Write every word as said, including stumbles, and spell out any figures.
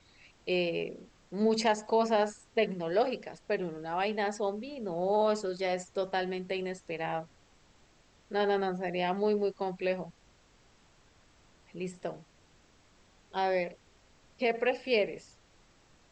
eh, muchas cosas tecnológicas, pero en una vaina zombie, no, eso ya es totalmente inesperado. No, no, no, sería muy, muy complejo. Listo. A ver, ¿qué prefieres?